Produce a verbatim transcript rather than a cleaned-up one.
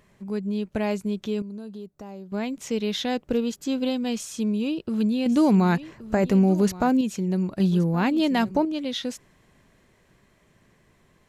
новогодние праздники многие тайваньцы решают провести время с семьей вне дома, поэтому в исполнительном юане напомнили шестое